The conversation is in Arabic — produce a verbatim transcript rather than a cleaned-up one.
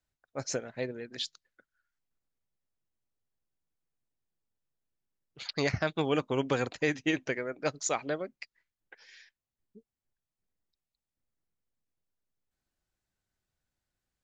خلاص انا حيد بقيت قشطة. يا عم بقول لك اوروبا غير دي، انت كمان ده اقصى احلامك.